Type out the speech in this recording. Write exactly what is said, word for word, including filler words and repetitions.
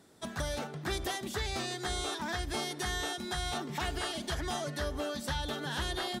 بتمشي معه في دمه حفيد حمود ابو